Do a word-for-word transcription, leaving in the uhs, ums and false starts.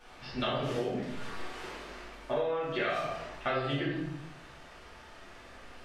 Nach oben. Und ja, also die gibt